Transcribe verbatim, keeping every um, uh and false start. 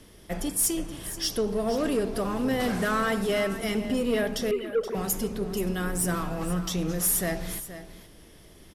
što govori o tome da je empirija često konstitutivna za ono čime se